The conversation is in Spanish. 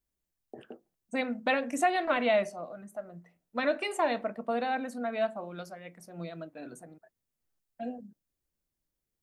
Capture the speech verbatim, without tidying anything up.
Sí, pero quizá yo no haría eso, honestamente. Bueno, quién sabe, porque podría darles una vida fabulosa, ya que soy muy amante de los animales.